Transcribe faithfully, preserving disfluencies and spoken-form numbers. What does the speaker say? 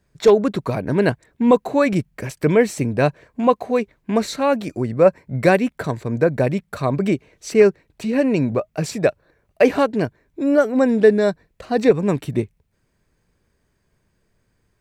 ꯑꯆꯧꯕ ꯗꯨꯀꯥꯟ ꯑꯃꯅ ꯃꯈꯣꯏꯒꯤ ꯀꯁꯇꯃꯔꯁꯤꯡꯗ ꯃꯈꯣꯏ ꯃꯁꯥꯒꯤ ꯑꯣꯏꯕ ꯒꯥꯔꯤ ꯈꯥꯝꯐꯝꯗ ꯒꯥꯔꯤ ꯈꯥꯝꯕꯒꯤ ꯁꯦꯜ ꯊꯤꯍꯟꯅꯤꯡꯕ ꯑꯁꯤꯗ ꯑꯩꯍꯥꯛꯅ ꯉꯛꯃꯟꯗꯅ ꯊꯥꯖꯕ ꯉꯝꯈꯤꯗꯦ ꯫